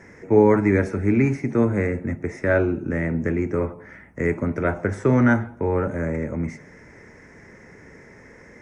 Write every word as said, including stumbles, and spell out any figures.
por diversos ilícitos, en especial eh, delitos eh, contra las personas, por eh, homicidio.